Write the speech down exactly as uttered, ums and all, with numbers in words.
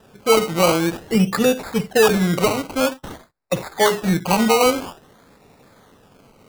Sport Zone includes supporting Zonka, a sport in Congo,